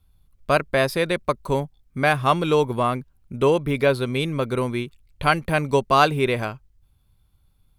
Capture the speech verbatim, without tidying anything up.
ਪਰ ਪੈਸੇ ਦੇ ਪੱਖੋਂ ਮੈਂ ਹਮ ਲੋਗ ਵਾਂਗ ਦੋ ਬਿਘਾ ਜ਼ਮੀਨ ਮਗਰੋਂ ਵੀ ਠੰਨ ਠੰਨ ਗੋਪਾਲ ਹੀ ਰਿਹਾ.